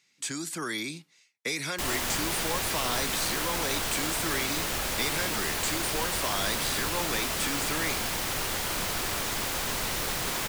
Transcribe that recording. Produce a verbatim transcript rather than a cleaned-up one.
two three, eight hundred, two four five, zero eight two three, eight hundred, two four five, zero eight two three.